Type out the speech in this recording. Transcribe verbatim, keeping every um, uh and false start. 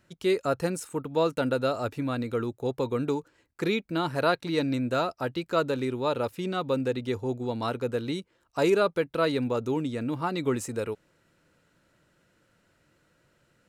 ಈಕೆ Athens football ತಂಡದ ಅಭಿಮಾನಿಗಳು ಕೋಪಗೊಂಡು, ಕ್ರೀಟ್ನ ಹೆರಾಕ್ಲಿಯನ್ನಿಂದ ಅಟಿಕಾದಲ್ಲಿರುವ ರಫೀನಾ ಬಂದರಿಗೆ ಹೋಗುವ ಮಾರ್ಗದಲ್ಲಿ ಐರಾಪೆಟ್ರಾ ಎಂಬ ದೋಣಿಯನ್ನು ಹಾನಿಗೊಳಿಸಿದರು.